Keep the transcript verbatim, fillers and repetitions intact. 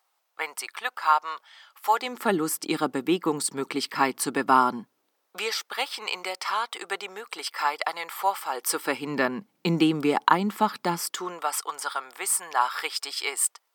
wenn sie Glück haben, vor dem Verlust ihrer Bewegungsmöglichkeit zu bewahren. Wir sprechen in der Tat über die Möglichkeit, einen Vorfall zu verhindern, indem wir einfach das tun, was unserem Wissen nach richtig ist.